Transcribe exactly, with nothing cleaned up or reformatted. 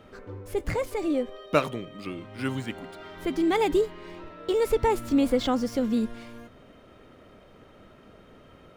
C'est très sérieux. Pardon, je, je vous écoute. C'est une maladie. Il ne sait pas estimer ses chances de survie.